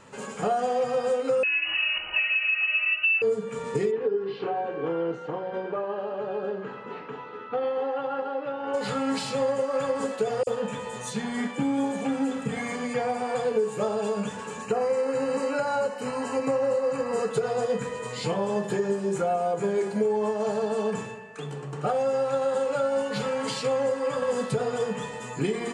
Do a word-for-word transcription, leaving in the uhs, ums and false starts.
Alors, et le chagrin s'en va. Alors je chante, si pour vous plus rien ne va. Dans la tourmente, chantez avec moi. Alors je chante les